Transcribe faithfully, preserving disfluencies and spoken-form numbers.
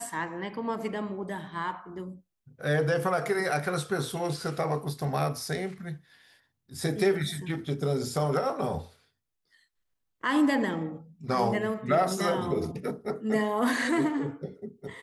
engraçado, né? Como a vida muda rápido. É, daí falar aquele, aquelas pessoas que você estava acostumado sempre. Você teve esse Isso. tipo de transição já ou não? Ainda não, ainda Não, não, te- graças a Deus. não, não.